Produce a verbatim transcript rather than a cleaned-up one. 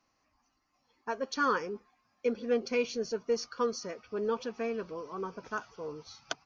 At the time, implementations of this concept were not available on other platforms.